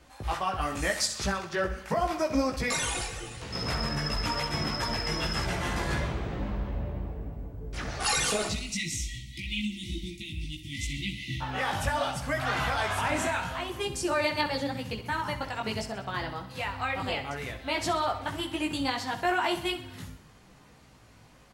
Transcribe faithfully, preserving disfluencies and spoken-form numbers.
About our next challenger from the blue team. So, judges, kanino mo pupunta ang mga points ninyo? Yeah, tell us, quickly, guys. Aiza! I think si Orian nga medyo nakikilit. Tama ba yung pagkakabigas ko ng pangalan mo? Yeah, Orian. Okay. Orian. Medyo nakikiliti nga siya. Pero I think